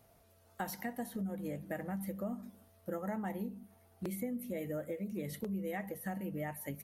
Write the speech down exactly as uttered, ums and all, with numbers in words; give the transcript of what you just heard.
Askatasun horiek bermatzeko, programari lizentzia edo egile eskubideak ezarri behar zaizkio.